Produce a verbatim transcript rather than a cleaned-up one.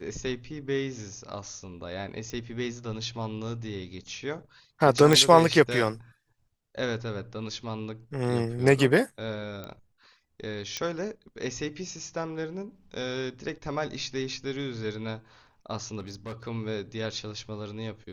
S A P Basis aslında. Yani S A P Basis danışmanlığı diye geçiyor. Ha, Geçen de de danışmanlık işte yapıyorsun. evet evet danışmanlık Hmm, ne yapıyorum. gibi? Ee, e, şöyle S A P sistemlerinin e, direkt temel işleyişleri üzerine aslında biz bakım ve diğer çalışmalarını yapıyoruz.